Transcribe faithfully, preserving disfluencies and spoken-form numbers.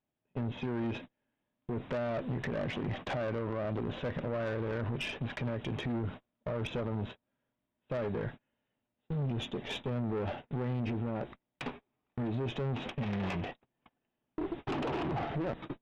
in series with that, you could actually tie it over onto the second wire there, which is connected to R seven's side there. So just extend the range of that resistance, and yeah,